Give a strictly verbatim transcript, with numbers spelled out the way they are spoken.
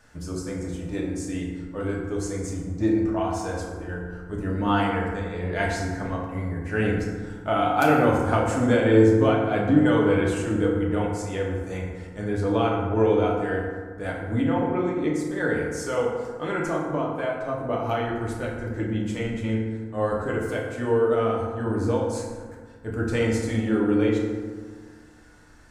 It's those things that you didn't see, or that those things that you didn't process with your with your mind, or things actually come up in your dreams. Uh, I don't know how true that is, but I do know that it's true that we don't see everything, and there's a lot of world out there that we don't really experience. So I'm going to talk about that, talk about how your perspective could be changing or could affect your uh, your results. It pertains to your relation.